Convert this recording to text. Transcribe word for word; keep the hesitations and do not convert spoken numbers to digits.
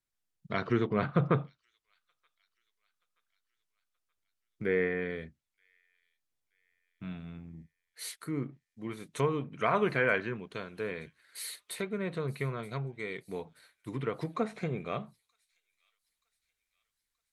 아, 그러셨구나. 네. 음. 그, 모르겠어요. 저는 락을 잘 알지는 못하는데, 최근에 저는 기억나는 게 한국에 뭐, 누구더라? 국가스텐인가?